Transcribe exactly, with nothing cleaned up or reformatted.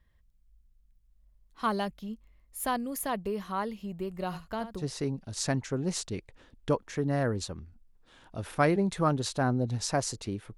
ਹਾਲਾਂਕਿ, ਸਾਨੂੰ ਸਾਡੇ ਹਾਲ ਹੀ ਦੇ ਗ੍ਰਾਹਕਾਂ ਤੋਂ practicing a centralistic doctrinarism of failing to understand the necessity for